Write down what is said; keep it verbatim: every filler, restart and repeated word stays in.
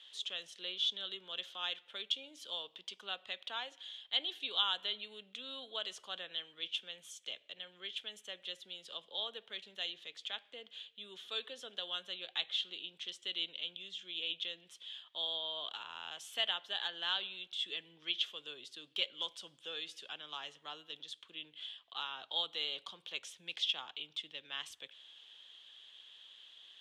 translationally modified proteins or particular peptides, and if you are, then you would do what is called an enrichment step. An enrichment step just means of all the proteins that you've extracted, you will focus on the ones that you're actually interested in and use reagents or uh, setups that allow you to enrich for those, to get lots of those to analyze rather than just putting uh, all the complex mixture into the mass spec.